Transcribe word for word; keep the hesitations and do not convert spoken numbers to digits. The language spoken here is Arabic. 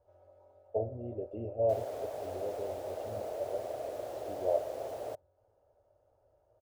أمي لديها ركبة قيادة ولكني أراها في السيارة.